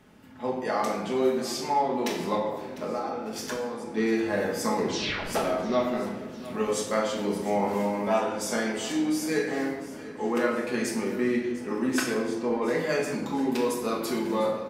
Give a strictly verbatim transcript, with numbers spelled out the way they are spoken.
Hope y'all enjoyed this small little vlog. A lot of the stores did have some stuff. Nothing real special was going on. A lot of the same shoes sitting, or whatever the case may be. The resale store, they had some cool little stuff too, but